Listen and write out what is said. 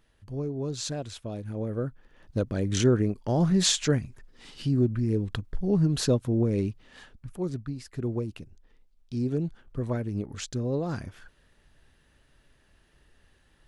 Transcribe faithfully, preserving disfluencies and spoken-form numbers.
The boy was satisfied, however, that by exerting all his strength he would be able to pull himself away before the beast could awaken, even providing it were still alive.